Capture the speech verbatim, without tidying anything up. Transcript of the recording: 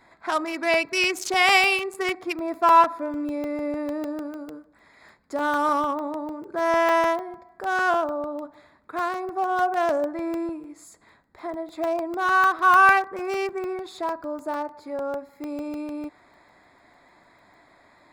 Help me break these chains that keep me far from you. Don't let go, crying for release. Penetrate my heart, leave these shackles at your feet.